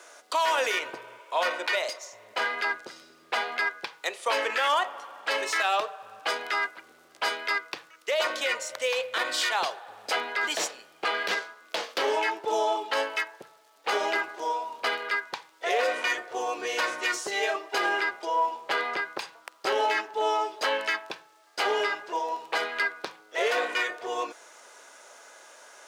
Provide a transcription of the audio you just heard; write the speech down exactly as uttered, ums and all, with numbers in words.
Calling all the best. And from the north to the south, they can stay and shout. Listen. Boom, boom, boom, boom. Every boom is the same. Boom, boom, boom, boom, boom, boom. Every boom.